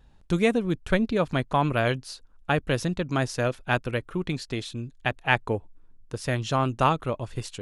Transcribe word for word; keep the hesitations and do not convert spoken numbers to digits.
Together with twenty of my comrades, I presented myself at the recruiting station at A C O, the Saint Jean d'Acre of history.